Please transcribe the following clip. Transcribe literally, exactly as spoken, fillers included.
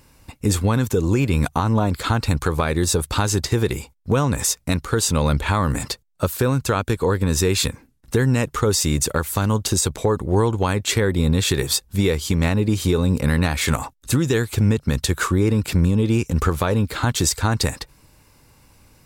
is one of the leading online content providers of positivity, wellness, and personal empowerment. A philanthropic organization, their net proceeds are funneled to support worldwide charity initiatives via Humanity Healing International. Through their commitment to creating community and providing conscious content,